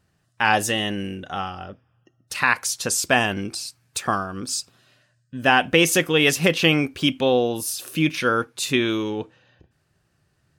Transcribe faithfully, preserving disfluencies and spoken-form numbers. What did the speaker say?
as in uh, tax to spend terms, that basically is hitching people's future to